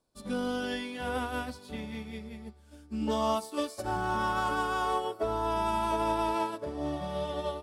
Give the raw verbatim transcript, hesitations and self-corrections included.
Ganhaste nosso Salvador.